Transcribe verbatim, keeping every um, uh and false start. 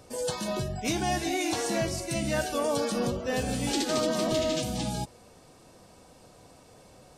Y me dices que ya todo terminó.